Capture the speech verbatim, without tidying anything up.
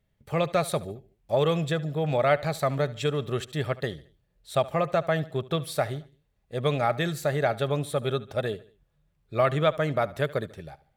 ବିଫଳତା ସବୁ ଔରଙ୍ଗଜେବଙ୍କୁ ମରାଠା ସାମ୍ରାଜ୍ୟରୁ ଦୃଷ୍ଟି ହଟେଇ ସଫଳତା ପାଇଁ କୁତୁବ୍ ଶାହି ଏବଂ ଆଦିଲ୍ ଶାହି ରାଜବଂଶ ବିରୁଦ୍ଧରେ ଲଢ଼ିବା ପାଇଁ ବାଧ୍ୟ କରିଥିଲା ।